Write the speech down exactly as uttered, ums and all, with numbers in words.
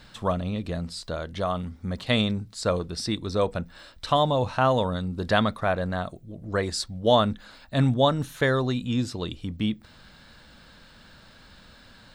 running against uh, John McCain, so the seat was open. Tom O'Halloran, the Democrat in that race, won, and won fairly easily. He beat